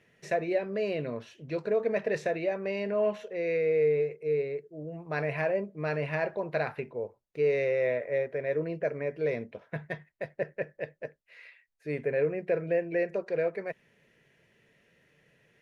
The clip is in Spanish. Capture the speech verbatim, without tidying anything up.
estresaría menos? Yo creo que me estresaría menos eh, eh, un manejar, en, manejar con tráfico que eh, tener un internet lento. Sí, tener un internet lento creo que me